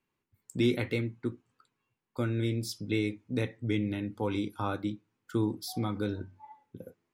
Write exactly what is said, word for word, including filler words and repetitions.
They attempt to convince Blake that Ben and Polly are the true smuggler.